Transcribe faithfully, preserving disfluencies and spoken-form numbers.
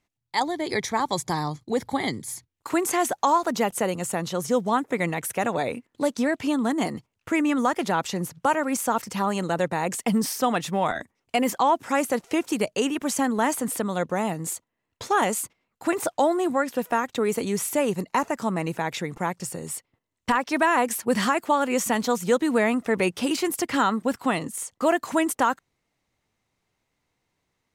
Elevate your travel style with Quince. Quince has all the jet-setting essentials you'll want for your next getaway, like European linen, premium luggage options, buttery soft Italian leather bags, and so much more. And is all priced at fifty to eighty percent less than similar brands. Plus, Quince only works with factories that use safe and ethical manufacturing practices. Pack your bags with high-quality essentials you'll be wearing for vacations to come with Quince. Go to quince dot com.